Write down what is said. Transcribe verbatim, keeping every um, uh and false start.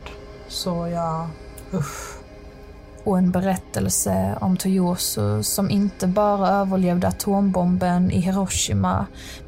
Så jag... Uff. Och en berättelse om Toyosu som inte bara överlevde atombomben i Hiroshima